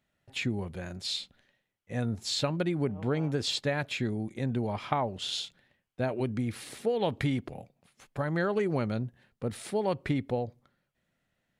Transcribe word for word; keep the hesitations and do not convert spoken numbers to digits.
statue events, and somebody would bring the statue into a house that would be full of people, primarily women, but full of people